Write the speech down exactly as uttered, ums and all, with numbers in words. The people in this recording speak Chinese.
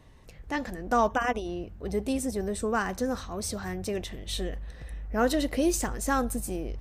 但可能到巴黎，我就第一次觉得说哇，真的好喜欢这个城市，然后就是可以想象自己